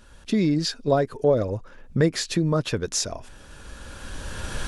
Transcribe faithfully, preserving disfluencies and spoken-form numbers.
Cheese, like oil, makes too much of itself.